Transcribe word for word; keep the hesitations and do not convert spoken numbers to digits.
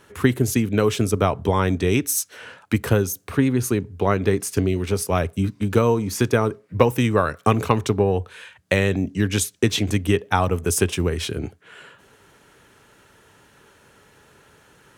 preconceived notions about blind dates, because previously blind dates to me were just like, you, you go, you sit down, both of you are uncomfortable, and you're just itching to get out of the situation.